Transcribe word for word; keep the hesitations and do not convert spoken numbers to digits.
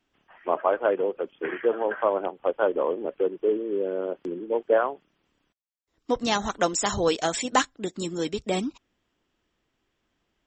mà phải thay đổi thật sự chứ không không phải thay đổi mà trên cái uh, những báo cáo. Một nhà hoạt động xã hội ở phía Bắc được nhiều người biết đến.